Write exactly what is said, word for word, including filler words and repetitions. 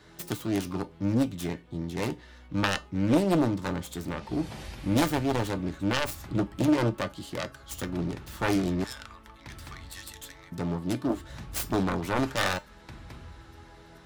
stosujesz go nigdzie indziej, ma minimum dwanaście znaków, nie zawiera żadnych nazw lub imion takich jak szczególnie Twoje imię, Twoich dzieci czy domowników, współmałżonka,